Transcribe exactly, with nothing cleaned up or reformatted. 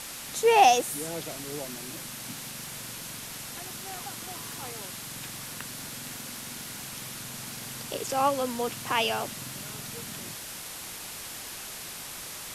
Tris! Yeah, I've got another one then. It's all a mud pile.